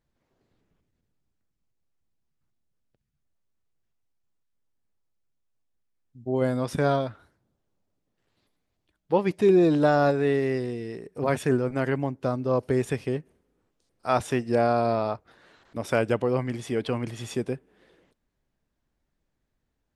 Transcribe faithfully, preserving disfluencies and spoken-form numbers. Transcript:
Bueno, o sea, ¿vos viste de la de Barcelona remontando a P S G hace ya, no sé, ya por dos mil dieciocho, dos mil diecisiete?